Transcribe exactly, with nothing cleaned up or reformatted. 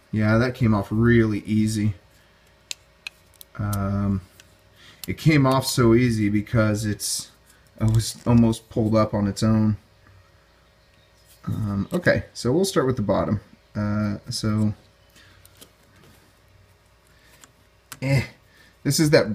Yeah, that came off really easy. Um, it came off so easy because it's it was almost pulled up on its own. Um, okay, so we'll start with the bottom. Uh, so, eh, this is that